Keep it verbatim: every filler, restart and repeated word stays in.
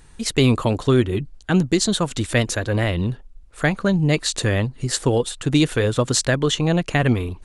This being concluded, and the business of defence at an end, Franklin next turned his thoughts to the affairs of establishing an academy